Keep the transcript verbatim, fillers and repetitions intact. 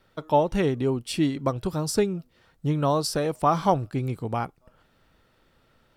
có thể điều trị bằng thuốc kháng sinh, nhưng nó sẽ phá hỏng kỳ nghỉ của bạn.